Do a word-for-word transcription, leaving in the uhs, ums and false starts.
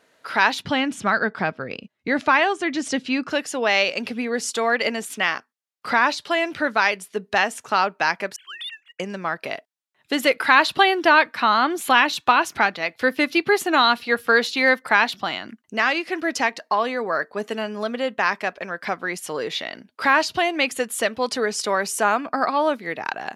CrashPlan Smart Recovery. Your files are just a few clicks away and can be restored in a snap. CrashPlan provides the best cloud backup in the market. Visit CrashPlan.com slash Boss Project for fifty percent off your first year of CrashPlan. Now you can protect all your work with an unlimited backup and recovery solution. CrashPlan makes it simple to restore some or all of your data.